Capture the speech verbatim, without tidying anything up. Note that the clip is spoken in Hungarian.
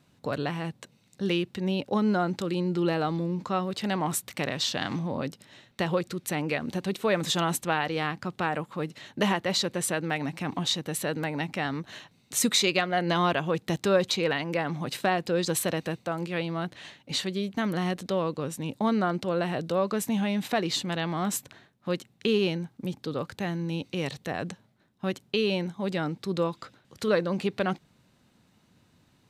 akkor lehet lépni, onnantól indul el a munka, hogyha nem azt keresem, hogy te hogy tudsz engem. Tehát, hogy folyamatosan azt várják a párok, hogy de hát ezt se teszed meg nekem, azt se teszed meg nekem. Szükségem lenne arra, hogy te töltsél engem, hogy feltöltsd a szeretett tagjaimat, és hogy így nem lehet dolgozni. Onnantól lehet dolgozni, ha én felismerem azt, hogy én mit tudok tenni, érted? Hogy én hogyan tudok tulajdonképpen a